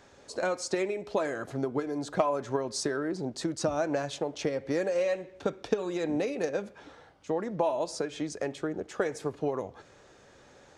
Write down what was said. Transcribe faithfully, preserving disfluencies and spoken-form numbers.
Outstanding player from the Women's College World Series and two-time national champion and Papillion native, Jordy Bahl says she's entering the transfer portal.